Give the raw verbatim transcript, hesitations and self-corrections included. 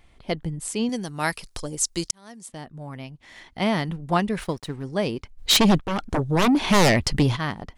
had been seen in the marketplace betimes that morning, and, wonderful to relate, she had bought the one hare to be had.